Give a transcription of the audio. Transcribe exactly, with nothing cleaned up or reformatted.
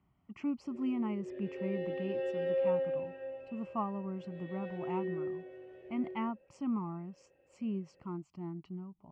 The troops of Leonidas betrayed the gates of the capital to the followers of the rebel admiral, and Apsimarus seized Constantinople.